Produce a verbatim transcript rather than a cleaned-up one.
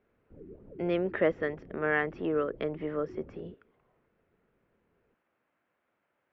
Nim Crescent, Meranti Road in Vivo City.